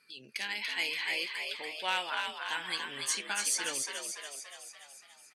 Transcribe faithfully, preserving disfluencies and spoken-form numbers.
沿街係喺土瓜灣，但係唔知巴士路線。